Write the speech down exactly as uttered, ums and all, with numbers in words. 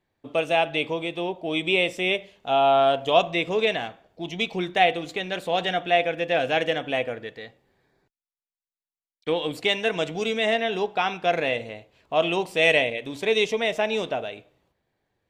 ऊपर से आप देखोगे तो कोई भी ऐसे जॉब देखोगे ना, कुछ भी खुलता है तो उसके अंदर सौ जन अप्लाई कर देते हैं, हजार जन अप्लाई कर देते हैं। तो उसके अंदर मजबूरी में है ना, लोग काम कर रहे हैं और लोग सह रहे हैं। दूसरे देशों में ऐसा नहीं होता भाई।